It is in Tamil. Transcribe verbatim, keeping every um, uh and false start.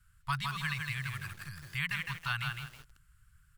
பதிவுகளை தேடுவதற்கு தேடல் பொத்தானை